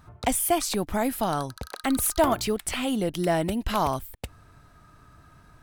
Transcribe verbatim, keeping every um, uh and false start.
Assess your profile and start your tailored learning path.